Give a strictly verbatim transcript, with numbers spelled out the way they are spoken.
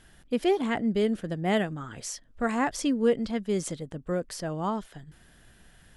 If it hadn't been for the meadow mice, perhaps he wouldn't have visited the brook so often.